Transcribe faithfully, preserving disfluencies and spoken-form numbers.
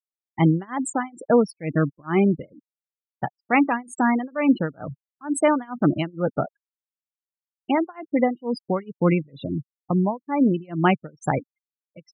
and Mad Science illustrator Brian Biggs. That's Frank Einstein and the Brain Turbo, on sale now from Amulet Books. And by Prudential's forty forty Vision, a multimedia microsite,